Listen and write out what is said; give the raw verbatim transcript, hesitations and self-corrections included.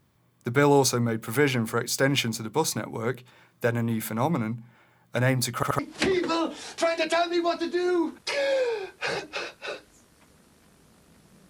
The bill also made provision for extension to the bus network, then a new phenomenon, and aimed to crack... People trying to tell me what to do!